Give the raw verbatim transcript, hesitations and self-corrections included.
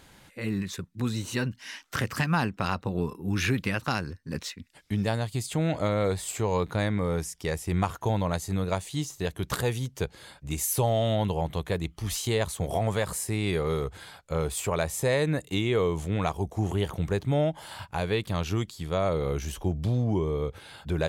Elle se positionne très très mal par rapport au, au jeu théâtral là-dessus. Une dernière question euh, sur quand même euh, ce qui est assez marquant dans la scénographie, c'est-à-dire que très vite des cendres, en tout cas des poussières sont renversées euh, euh, sur la scène et euh, vont la recouvrir complètement avec un jeu qui va euh, jusqu'au bout euh, de la